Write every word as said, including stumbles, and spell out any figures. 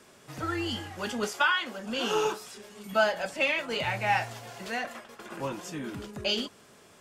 three, which was fine with me, but apparently I got, is that? One, two. Eight?